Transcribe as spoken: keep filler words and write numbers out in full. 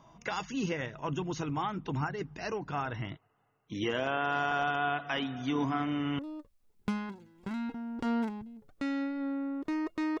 काफी है और जो मुसलमान तुम्हारे पैरोकार हैं। या अय्युहन